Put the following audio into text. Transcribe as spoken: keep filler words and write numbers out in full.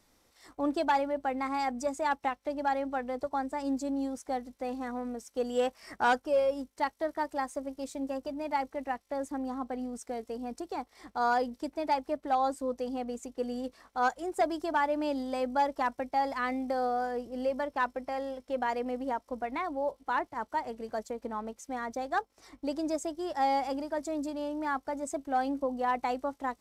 उनके बारे में पढ़ना है। अब जैसे आप ट्रैक्टर के बारे में पढ़ रहे हैं तो कौन सा इंजन यूज करते हैं हम इसके लिए, ट्रैक्टर का क्लासिफिकेशन क्या है, कितने टाइप के ट्रैक्टर्स हम यहाँ पर यूज करते हैं, ठीक है, आ, कितने टाइप के प्लॉज होते हैं बेसिकली, इन सभी के बारे में, labour capital and labour capital के बारे में भी आपको पढ़ना है। वो पार्ट आपका एग्रीकल्चर इकोनॉमिक्स में आ जाएगा। लेकिन जैसे कि एग्रीकल्चर इंजीनियरिंग में आपका जैसे प्लॉइंग हो गया, टाइप ऑफ ट्रैक्टर